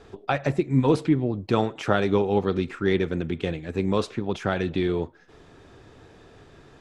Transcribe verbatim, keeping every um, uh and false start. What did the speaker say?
I, I think most people don't try to go overly creative in the beginning. I think most people try to do